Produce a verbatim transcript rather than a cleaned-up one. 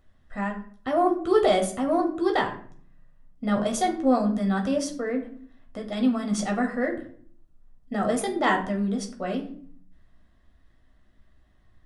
Proud. I won't do this. I won't do that. Now, isn't won't the naughtiest word that anyone has ever heard? Now, isn't that the rudest way?